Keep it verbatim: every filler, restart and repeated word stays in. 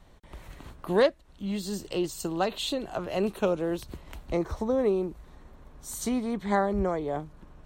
GRIP uses a selection of encoders, including C D Paranoia.